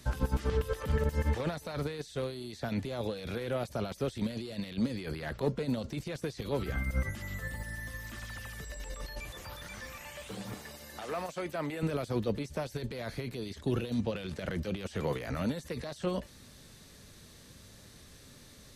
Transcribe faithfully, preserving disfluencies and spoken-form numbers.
Buenas tardes, soy Santiago Herrero, hasta las dos y media en el Mediodía COPE, Noticias de Segovia. Hablamos hoy también de las autopistas de peaje que discurren por el territorio segoviano. En este caso,